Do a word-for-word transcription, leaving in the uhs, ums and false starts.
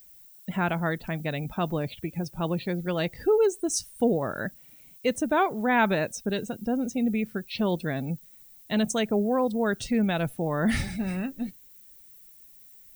had a hard time getting published because publishers were like, who is this for? It's about rabbits, but it doesn't seem to be for children. And it's like a World War Two metaphor. Mm-hmm.